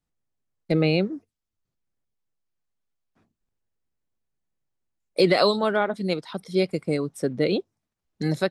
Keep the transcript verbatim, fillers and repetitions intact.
تمام. ايه ده، اول مره اعرف ان بتحط فيها كاكاو، تصدقي؟ انا